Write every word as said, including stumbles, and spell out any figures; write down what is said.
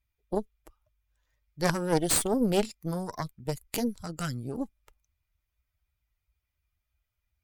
opp. Det har vært så mildt nå at bekken har ganje opp.